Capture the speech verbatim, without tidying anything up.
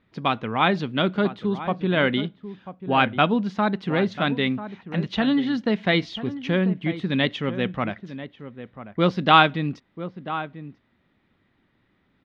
It's about the rise of no-code tools' popularity, why Bubble decided to raise funding, and the challenges they face with churn due to the nature of their product. We also dived into